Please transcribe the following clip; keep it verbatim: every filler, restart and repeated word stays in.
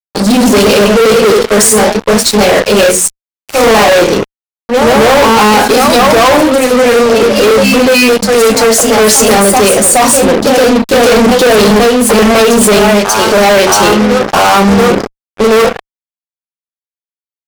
using a really good personality questionnaire is clarity. No, uh, if you don't really a really good personality assessment, you can, you can gain amazing, amazing clarity. Um, you know,